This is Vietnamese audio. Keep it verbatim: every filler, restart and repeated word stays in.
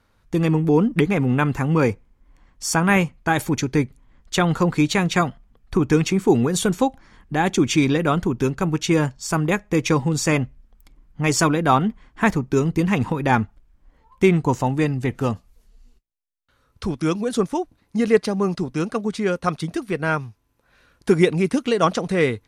từ ngày bốn đến ngày năm tháng mười. Sáng nay, tại Phủ Chủ tịch, trong không khí trang trọng, Thủ tướng Chính phủ Nguyễn Xuân Phúc đã chủ trì lễ đón Thủ tướng Campuchia Samdech Techo Hun Sen. Ngay sau lễ đón, hai thủ tướng tiến hành hội đàm. Tin của phóng viên Việt Cường. Thủ tướng Nguyễn Xuân Phúc nhiệt liệt chào mừng Thủ tướng Campuchia thăm chính thức Việt Nam. Thực hiện nghi thức lễ đón trọng thể,